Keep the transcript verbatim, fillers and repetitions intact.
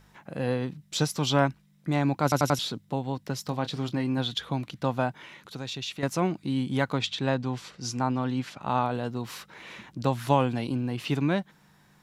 Przez to, że miałem okazję potestować różne inne rzeczy HomeKitowe, które się świecą i jakość LEDów z Nanolive, a LEDów dowolnej innej firmy